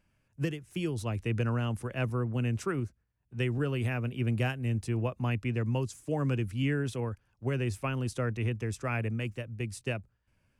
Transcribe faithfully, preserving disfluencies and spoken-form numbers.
that it feels like they've been around forever when in truth, they really haven't even gotten into what might be their most formative years or where they finally start to hit their stride and make that big step